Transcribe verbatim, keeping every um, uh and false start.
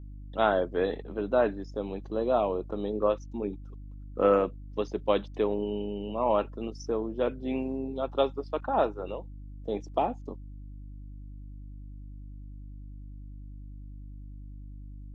Ah, é ve- é verdade, isso é muito legal. Eu também gosto muito. Ah, você pode ter um- uma horta no seu jardim atrás da sua casa, não? Tem espaço?